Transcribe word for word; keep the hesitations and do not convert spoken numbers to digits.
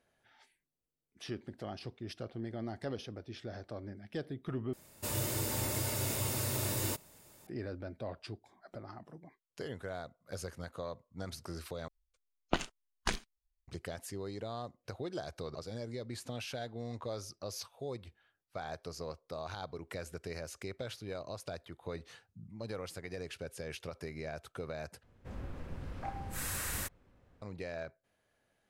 Sőt, még talán sok is, tehát hogy még annál kevesebbet is lehet adni neki. Hát, hogy körülbelül életben tartsuk ebben a háborúban. Térjünk rá ezeknek a nemzetközi folyam applikációira. Te hogy látod, az energiabiztonságunk az, az hogy változott a háború kezdetéhez képest? Ugye azt látjuk, hogy Magyarország egy elég speciális stratégiát követ. Ugye